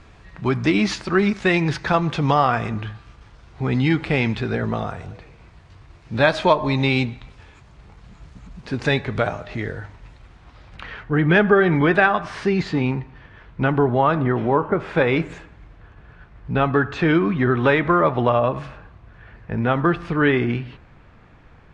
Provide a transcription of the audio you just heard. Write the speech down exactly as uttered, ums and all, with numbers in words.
Would these three things come to mind when you came to their mind? That's what we need to think about here. Remembering without ceasing, number one, your work of faith. Number two, your labor of love. And number three,